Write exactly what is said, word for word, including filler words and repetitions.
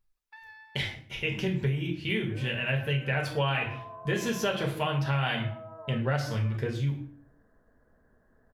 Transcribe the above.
it can be huge. And I think that's why this is such a fun time in wrestling because you